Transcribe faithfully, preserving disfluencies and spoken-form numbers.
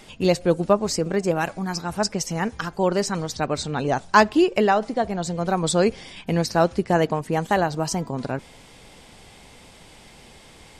y les preocupa pues siempre llevar unas gafas que sean acordes a nuestra personalidad. Aquí, en la óptica que nos encontramos hoy, en nuestra óptica de confianza, las vas a encontrar.